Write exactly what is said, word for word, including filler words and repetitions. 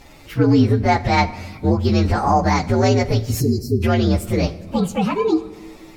It really isn't that bad. We'll get into all that. Delana, thank you so much for joining us today. Thanks for having me.